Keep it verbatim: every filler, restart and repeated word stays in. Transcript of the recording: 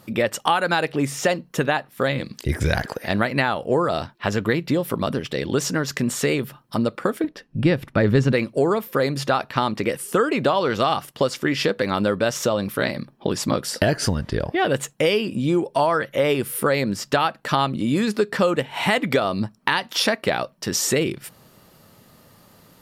gets automatically sent to that frame. Exactly. And right now, Aura has a great deal for Mother's Day. Listeners can save on the perfect gift by visiting aura frames dot com to get thirty dollars off plus free shipping on their best-selling frame. Holy smokes. Excellent deal. Yeah, that's A U R A frames dot com. You use the code HEADGUM at checkout to save.